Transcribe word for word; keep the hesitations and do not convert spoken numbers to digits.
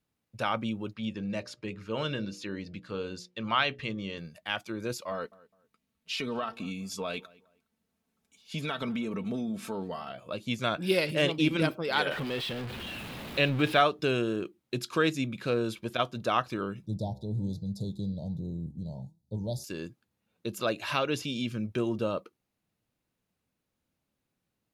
Dabi would be the next big villain in the series, because in my opinion, after this arc, Shigaraki's like, he's not going to be able to move for a while. Like he's not. Yeah, he's and even definitely yeah. out of commission. And without the, it's crazy because without the doctor, the doctor who has been taken under, you know, arrested, it's like, how does he even build up